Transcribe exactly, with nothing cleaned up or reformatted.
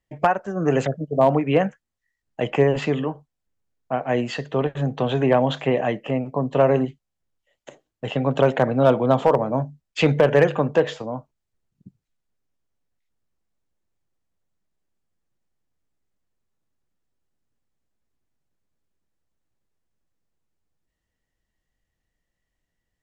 Hay partes donde les ha funcionado muy bien, hay que decirlo. A- Hay sectores, entonces digamos que hay que encontrar el, hay que encontrar el camino de alguna forma, ¿no? Sin perder el contexto, ¿no?